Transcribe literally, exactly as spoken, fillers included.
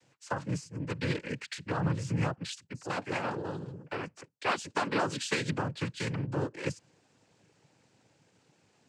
sayesinde bir küçük bir analizini yapmıştık mesela. Evet, gerçekten birazcık şey gibi, Türkiye'nin bu